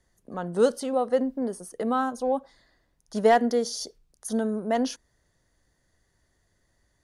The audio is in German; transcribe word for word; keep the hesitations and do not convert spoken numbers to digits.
man wird sie überwinden, das ist immer so. Die werden dich zu einem Menschen